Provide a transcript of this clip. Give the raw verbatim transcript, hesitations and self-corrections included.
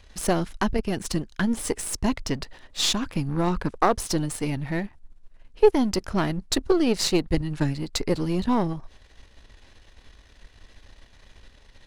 himself up against an unsuspected, shocking rock of obstinacy in her, he then declined to believe she had been invited to Italy at all.